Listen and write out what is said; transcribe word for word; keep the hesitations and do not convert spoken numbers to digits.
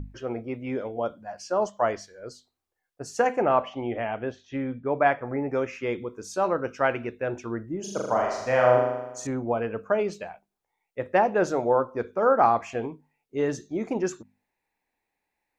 is going to give you and what that sales price is. The second option you have is to go back and renegotiate with the seller to try to get them to reduce the price down to what it appraised at. If that doesn't work, the third option is you can just